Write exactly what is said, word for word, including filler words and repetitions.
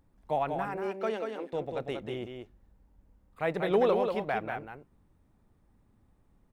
ก่อนหน้านี้ก็ยังทำตัวปกติดีใครจะไปรู้หรอว่าคิดแบบนั้น